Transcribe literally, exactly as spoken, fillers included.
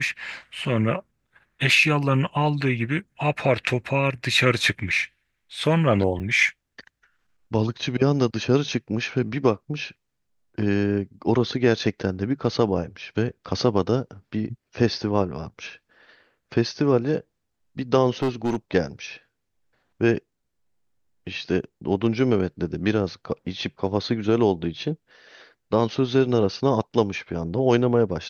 Sonra eşyalarını aldığı gibi apar topar dışarı çıkmış. Sonra ne olmuş? Balıkçı bir anda dışarı çıkmış ve bir bakmış, eee, orası gerçekten de bir kasabaymış ve kasabada bir festival varmış. Festivale bir dansöz grup gelmiş ve işte Oduncu Mehmet de biraz ka- içip kafası güzel olduğu için dansözlerin arasına atlamış bir anda oynamaya başlamış.